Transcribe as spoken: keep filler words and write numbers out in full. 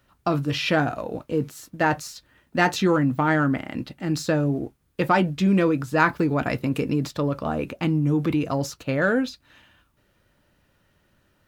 of the show. It's that's that's your environment. And so if I do know exactly what I think it needs to look like and nobody else cares,